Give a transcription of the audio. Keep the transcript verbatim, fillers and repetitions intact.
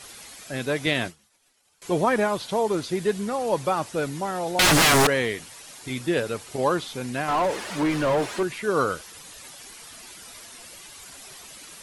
and again. The White House told us he didn't know about the Mar-a-Lago raid. He did, of course, and now we know for sure.